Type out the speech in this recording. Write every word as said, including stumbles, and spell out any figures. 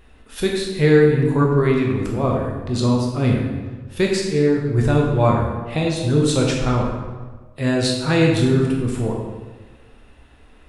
Fixed air incorporated with water dissolves iron. Fixed air without water has no such power, as I observed before.